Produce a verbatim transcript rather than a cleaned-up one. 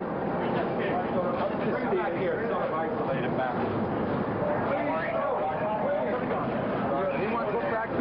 Bring it back here. It's not isolated back.